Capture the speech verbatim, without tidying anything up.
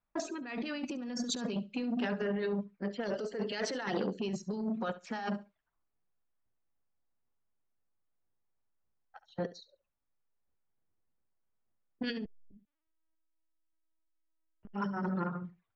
बस मैं बैठी हुई थी, मैंने सोचा देखती हूँ क्या कर रहे हो। अच्छा, तो फिर क्या चला रहे हो? Facebook, WhatsApp? अच्छा अच्छा। हम्म। हाँ हाँ हाँ।